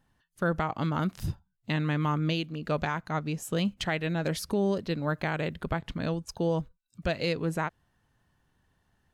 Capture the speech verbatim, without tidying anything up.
for about a month. And my mom made me go back, obviously. Tried another school. It didn't work out. I had to go back to my old school. But it was at